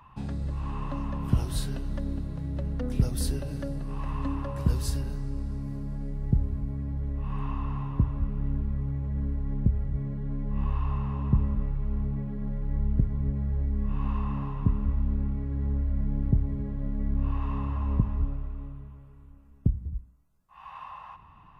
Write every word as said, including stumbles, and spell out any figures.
Closer, closer, closer.